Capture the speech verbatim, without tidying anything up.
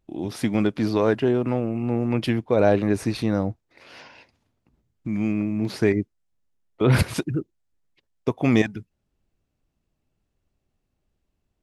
o segundo episódio, aí eu não, não, não tive coragem de assistir, não. Não, não sei. Tô, tô com medo.